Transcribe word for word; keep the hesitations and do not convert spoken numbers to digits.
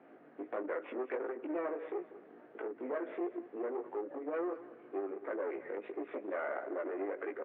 espantar, sino que retirarse, retirarse, digamos, con cuidado de donde está la abeja. Es, esa es la, la medida precautoria.